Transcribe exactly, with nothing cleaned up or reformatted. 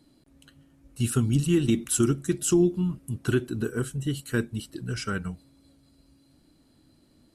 Die Familie lebt zurückgezogen und tritt in der Öffentlichkeit nicht in Erscheinung.